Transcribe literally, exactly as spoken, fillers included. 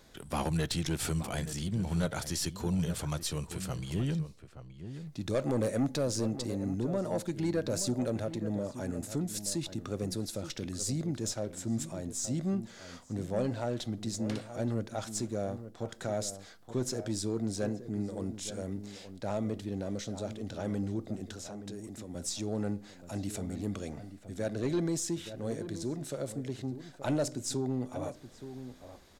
Warum der Titel fünf eins sieben, hundertachtzig Sekunden Information für Familien? Die Dortmunder Ämter sind in Nummern aufgegliedert. Das Jugendamt hat die Nummer einundfünfzig, die Präventionsfachstelle sieben, deshalb fünf eins sieben. Und wir wollen halt mit diesen hundertachtziger Podcast Kurzepisoden senden und ähm, damit, wie der Name schon sagt, in drei Minuten interessante Informationen an die Familien bringen. Wir werden regelmäßig neue Episoden veröffentlichen, anlassbezogen, aber